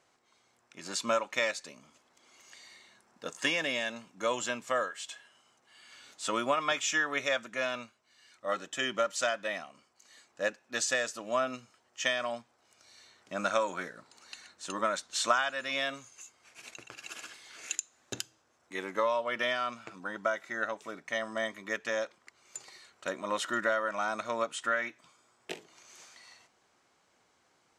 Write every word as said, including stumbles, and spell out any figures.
is this metal casting. The thin end goes in first. So we want to make sure we have the gun or the tube upside down. That this has the one channel in the hole here. So we're going to slide it in, get it to go all the way down, and bring it back here. Hopefully the cameraman can get that. Take my little screwdriver and line the hole up straight.